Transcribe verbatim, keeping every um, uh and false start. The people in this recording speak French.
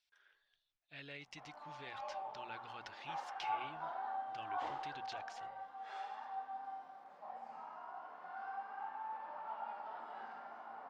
Elle a été découverte dans la grotte Reese Cave dans le comté de Jackson.